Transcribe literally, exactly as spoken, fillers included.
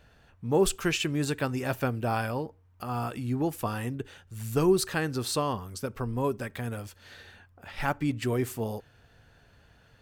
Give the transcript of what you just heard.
most Christian music on the F M dial, uh, you will find those kinds of songs that promote that kind of happy, joyful.